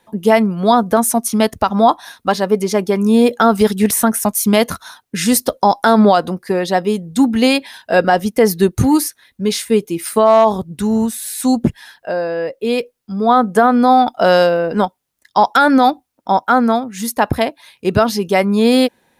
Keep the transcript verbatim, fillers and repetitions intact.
gagne moins d'un centimètre par mois, bah, j'avais déjà gagné un virgule cinq centimètres juste en un mois. Donc, euh, j'avais doublé euh, ma vitesse de pousse. Mes cheveux étaient forts, doux, souples. Euh, et moins d'un an, euh, non, en un an, en un an, juste après, eh ben, j'ai gagné